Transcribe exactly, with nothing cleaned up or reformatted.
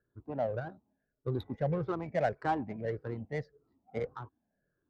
Elaborar, donde escuchamos no solamente al alcalde y a diferentes eh,